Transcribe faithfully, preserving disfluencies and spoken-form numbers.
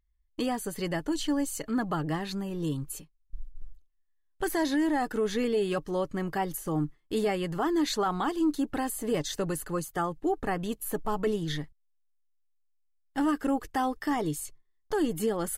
Я сосредоточилась на багажной ленте. Пассажиры окружили ее плотным кольцом, и я едва нашла маленький просвет, чтобы сквозь толпу пробиться поближе. Вокруг толкались, то и дело